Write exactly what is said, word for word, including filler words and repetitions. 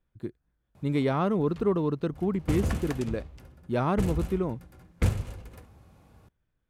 நீங்க யாரும் ஒருத்தரோட ஒருத்தர் கூடி பேசிக்கிறது இல்ல. யார் முகத்திலும்